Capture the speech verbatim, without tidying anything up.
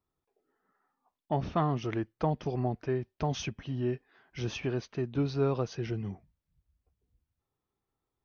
Enfin, je l'ai tant tourmenté, tant supplié, je suis resté deux heures à ses genoux.